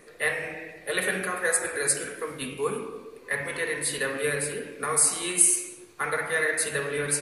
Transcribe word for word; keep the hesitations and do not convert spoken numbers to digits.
An elephant calf has been rescued from Digboy, admitted in C W R C. Now she is under care at C W R C.